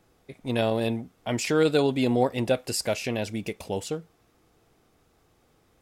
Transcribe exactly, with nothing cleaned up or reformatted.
you know, and I'm sure there will be a more in-depth discussion as we get closer.